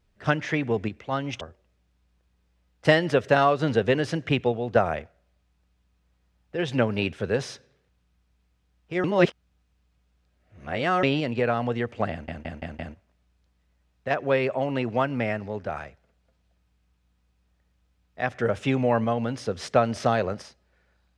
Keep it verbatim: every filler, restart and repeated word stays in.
country will be plunged. Tens of thousands of innocent people will die. There's no need for this. Hear me and get on with your plan. That way, only one man will die. After a few more moments of stunned silence,